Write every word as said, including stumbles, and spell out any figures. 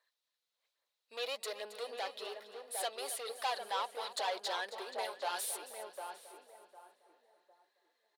ਮੇਰੇ ਜਨਮ ਦਿਨ ਦਾ ਕੇਕ ਸਮੇਂ ਸਿਰ ਘਰ ਨਾ ਪਹੁੰਚਾਏ ਜਾਣ ਤੇ ਮੈਂ ਉਦਾਸ ਸੀ।